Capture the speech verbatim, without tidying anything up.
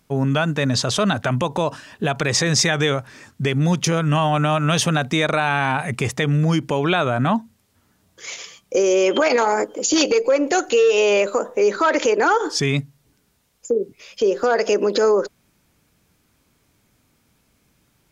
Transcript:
abundante en esa zona. Tampoco la presencia de, de mucho, no, no, no es una tierra que esté muy poblada, ¿no? Eh, bueno, sí, te cuento que eh, Jorge, ¿no? Sí. Sí, sí, Jorge, mucho gusto.